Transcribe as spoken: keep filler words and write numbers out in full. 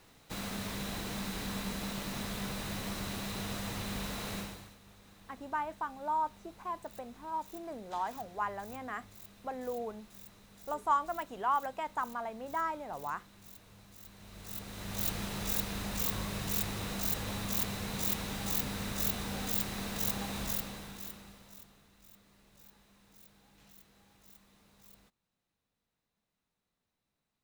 อธิบายให้ฟังรอบที่แทบจะเป็นรอบที่หนึ่งร้อยของวันแล้วเนี่ยนะบอลลูนเราซ้อมกันมากี่รอบแล้วแกจำอะไรไม่ได้เลยเหรอวะ